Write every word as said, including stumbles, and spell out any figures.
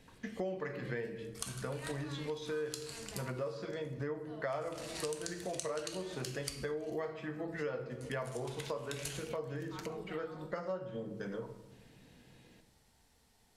de compra que vende. Então, com isso, você, na verdade, você vendeu para o cara a opção dele comprar de você. Tem que ter o ativo objeto. E a bolsa só deixa você fazer isso quando tiver tudo casadinho, entendeu?